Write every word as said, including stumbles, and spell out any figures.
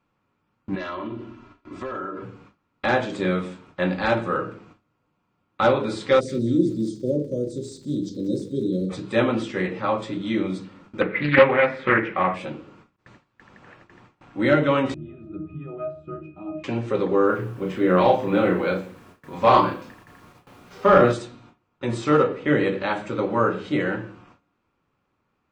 Noun, verb, adjective, and adverb. I will discuss and use these four parts of speech in this video to demonstrate how to use the P O S search option. We are going to use the P O S search option for the word, which we are all familiar with, vomit. First, insert a period after the word here,